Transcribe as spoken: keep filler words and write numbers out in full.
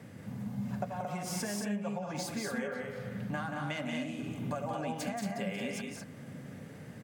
about his sending the Holy Spirit, not many, but only ten days